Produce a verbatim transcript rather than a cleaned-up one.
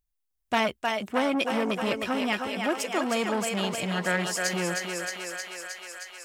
But, but when, when you're looking at cognac, what do the labels mean in regards to